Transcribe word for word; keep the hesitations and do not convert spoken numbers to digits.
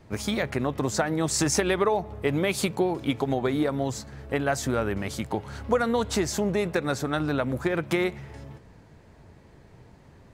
Que en otros años se celebró en México y, como veíamos, en la Ciudad de México. Buenas noches, un Día Internacional de la Mujer que